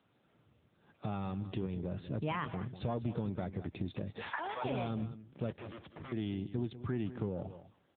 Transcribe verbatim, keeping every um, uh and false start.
um, doing this at yeah. this point. So I'll be going back every Tuesday. Okay. Um, like pretty, it was pretty cool.